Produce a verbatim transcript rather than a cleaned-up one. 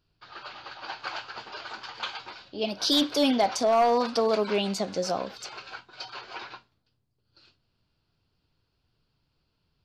You're gonna keep doing that till all of the little greens have dissolved.